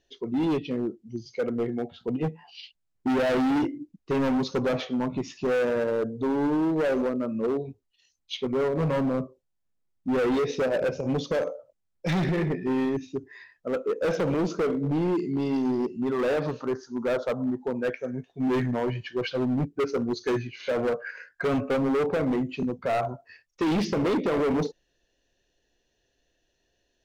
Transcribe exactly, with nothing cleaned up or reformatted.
escolhia, tinha vezes que era meu irmão que escolhia. E aí tem uma música do Arctic Monkeys que é do I Wanna Know, acho que é do I Wanna Know, não. E aí essa, essa música isso, ela, essa música me, me, me leva para esse lugar, sabe, me conecta muito com o meu irmão. A gente gostava muito dessa música, a gente ficava cantando loucamente no carro. Tem isso também? Tem alguma música